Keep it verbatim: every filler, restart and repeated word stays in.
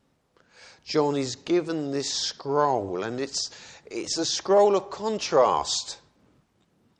John is given this scroll, and it's it's a scroll of contrast.